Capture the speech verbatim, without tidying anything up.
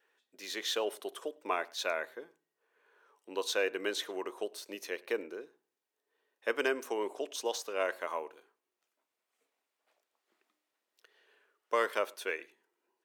die zichzelf tot God maakt zagen, omdat zij de mensgeworden God niet herkenden, hebben hem voor een godslasteraar gehouden. Paragraaf twee.